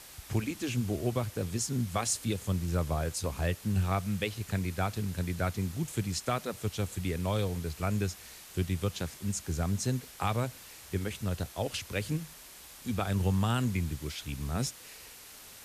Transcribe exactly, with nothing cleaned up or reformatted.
politischen Beobachter wissen, was wir von dieser Wahl zu halten haben, welche Kandidatinnen und Kandidaten gut für die Start-up-Wirtschaft, für die Erneuerung des Landes, für die Wirtschaft insgesamt sind. Aber wir möchten heute auch sprechen über einen Roman, den du geschrieben hast.